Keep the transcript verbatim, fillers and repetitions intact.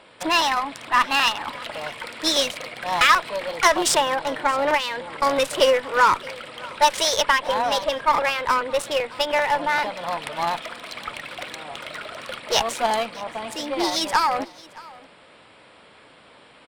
Now, right now, okay. He is right. out of his shell and crawling around on this here rock. Let's see if I can right. make him crawl around on this here finger of mine. Coming home tonight. Yes. Okay. Well, see, he is on.